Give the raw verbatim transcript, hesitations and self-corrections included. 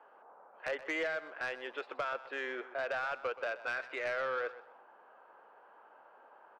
eight p m and you're just about to head out, but that nasty error